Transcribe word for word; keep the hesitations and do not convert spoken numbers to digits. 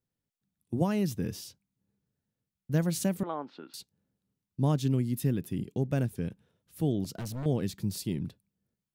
Why is this? There are several answers. Marginal utility or benefit falls as more is consumed.